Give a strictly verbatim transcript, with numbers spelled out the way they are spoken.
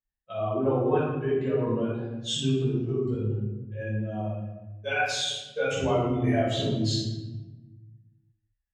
Uh, we don't want big government snooping and pooping, and uh, that's that's why we need to have some of these